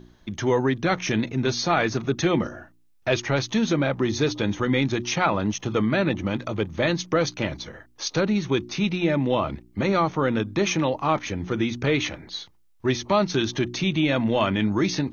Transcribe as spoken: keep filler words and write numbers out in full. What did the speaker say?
to a reduction in the size of the tumor, as trastuzumab resistance remains a challenge to the management of advanced breast cancer. Studies with T D M one may offer an additional option for these patients. Responses to T D M one in recent